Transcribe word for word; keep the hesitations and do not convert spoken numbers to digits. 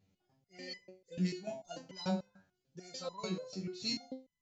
eh, el mismo al plan de desarrollo. Así lo hicimos.